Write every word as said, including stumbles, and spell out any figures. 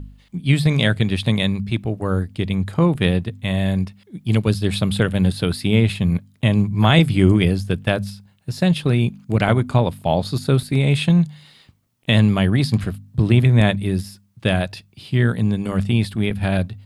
using air conditioning and people were getting COVID, and, you know, was there some sort of an association? And my view is that that's essentially what I would call a false association. And my reason for believing that is that here in the Northeast, we have had